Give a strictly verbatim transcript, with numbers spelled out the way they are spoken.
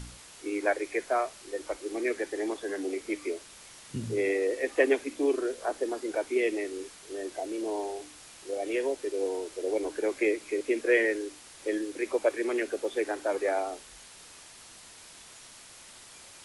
y la riqueza del patrimonio que tenemos en el municipio. Uh-huh. eh, este año Fitur hace más hincapié en el, en el camino veraniego, pero, pero bueno, creo que, que siempre el, el rico patrimonio que posee Cantabria